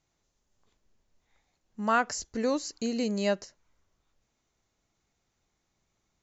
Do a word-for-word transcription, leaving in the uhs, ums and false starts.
max плюс или нет